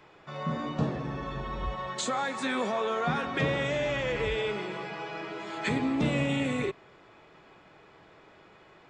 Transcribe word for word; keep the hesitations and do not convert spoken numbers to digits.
Try to holler at me.